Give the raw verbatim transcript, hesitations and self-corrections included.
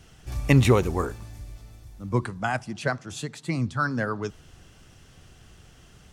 Enjoy the word. The book of Matthew, chapter sixteen. Turn there with